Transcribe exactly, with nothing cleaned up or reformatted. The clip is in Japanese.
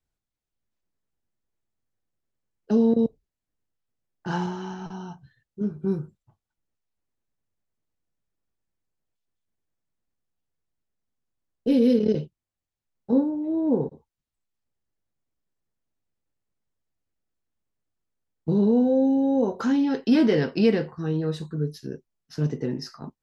おー、ああ、うんうん。ええ、ええ、ええ、おー、おー、観葉、家で、家で観葉植物育ててるんですか？